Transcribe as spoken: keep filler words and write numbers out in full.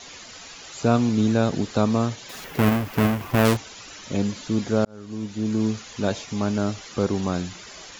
Sang Nila Utama, Keng Keng Hao, and Sudarajulu Lakshmana Perumal.